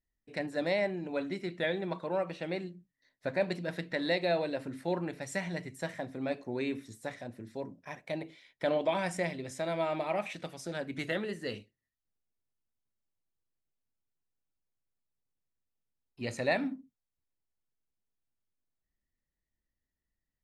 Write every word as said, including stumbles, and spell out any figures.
كان زمان والدتي بتعمل لي مكرونه بشاميل، فكان بتبقى في التلاجة ولا في الفرن، فسهله تتسخن في الميكروويف، تتسخن في الفرن. عار- كان كان وضعها سهل، بس انا ما ما اعرفش تفاصيلها دي بتتعمل ازاي. يا سلام.